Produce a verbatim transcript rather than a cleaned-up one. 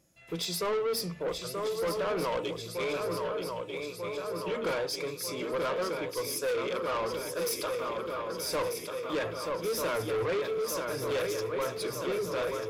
which is always important for downloading things. You guys can see what other people say about it and stuff. So, yeah, these are the ratings, and yes, once you feel that